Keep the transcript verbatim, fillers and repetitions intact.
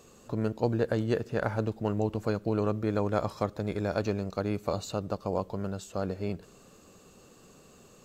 من قبل أن يأتي أحدكم الموت فيقول ربي لولا أخرتني إلى أجل قريب فأصدق وأكن من الصالحين